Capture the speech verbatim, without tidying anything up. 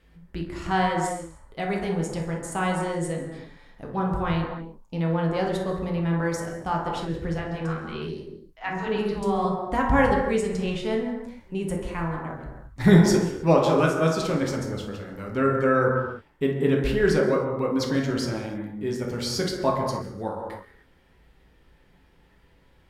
because everything was different sizes, and at one point, you know, one of the other school committee members thought that she was presenting on the equity tool. That part of the presentation needs a calendar. so, well, so let's let's just try to make sense of this for a second, though. There, there, it, it appears that what, what Miz Granger is saying is that there's six buckets of work.